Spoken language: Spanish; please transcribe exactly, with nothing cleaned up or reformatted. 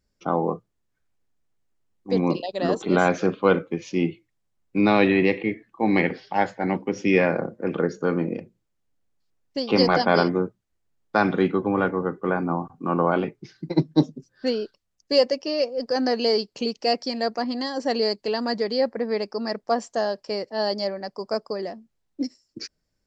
sabor, Pierde como la lo que gracia, la sí. hace fuerte, sí. No, yo diría que comer pasta no cocida el resto de mi vida. Sí, Que yo matar también. algo tan rico como la Coca-Cola, no, no lo vale. Sí. Fíjate que cuando le di clic aquí en la página salió de que la mayoría prefiere comer pasta que a dañar una Coca-Cola.